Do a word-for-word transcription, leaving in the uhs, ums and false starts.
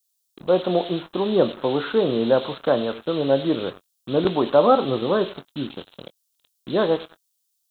Поэтому инструмент повышения или опускания цены на бирже на любой товар называется фьючерсами. Я как